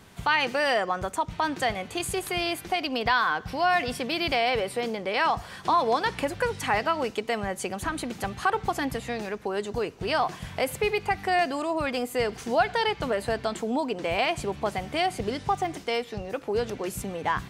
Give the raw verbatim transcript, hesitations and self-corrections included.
오 먼저 첫 번째는 티씨씨 스텔입니다. 구월 이십일일에 매수했는데요. 어, 워낙 계속 계속 잘 가고 있기 때문에 지금 삼십이 점 팔오 퍼센트 수익률을 보여주고 있고요. 에스피비테크 노루홀딩스 구월 달에 또 매수했던 종목인데 십오 퍼센트, 십일 퍼센트대의 수익률을 보여주고 있습니다.